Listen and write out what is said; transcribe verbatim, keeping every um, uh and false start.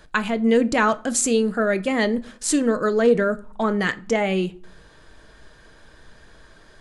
I had no doubt of seeing her again sooner or later on that day.